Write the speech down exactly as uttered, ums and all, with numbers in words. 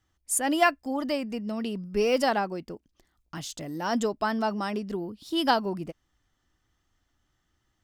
ಸರ್ಯಾಗ್ ಕೂರ್ದೇ ಇದ್ದಿದ್ನೋಡಿ ಬೇಜಾರಾಗೋಯ್ತು. ಅಷ್ಟೆಲ್ಲ ಜೋಪಾನ್ವಾಗ್ ಮಾಡಿದ್ರೂ ಹೀಗಾಗೋಗಿದೆ.